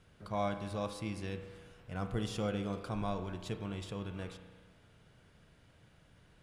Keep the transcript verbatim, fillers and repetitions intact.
card this offseason, and I'm pretty sure they're going to come out with a chip on their shoulder next year.